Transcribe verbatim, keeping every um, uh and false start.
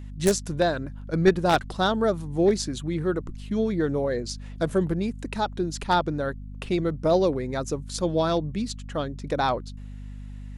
Just then, amid that clamor of voices, we heard a peculiar noise, and from beneath the captain's cabin there came a bellowing as of some wild beast trying to get out.